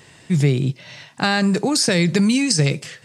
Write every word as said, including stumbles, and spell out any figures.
movie. And also the music